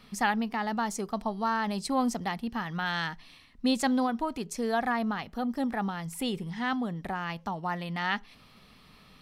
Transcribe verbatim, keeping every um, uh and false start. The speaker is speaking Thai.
สหรัฐอเมริกาและบราซิลก็พบว่าในช่วงสัปดาห์ที่ผ่านมามีจำนวนผู้ติดเชื้อรายใหม่เพิ่มขึ้นประมาณ สี่ถึงห้าหมื่น รายต่อวันเลยนะ